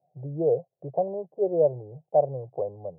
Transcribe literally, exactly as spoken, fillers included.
बियो बिथांनि केरियारनि टार्निं पइन्टमोन।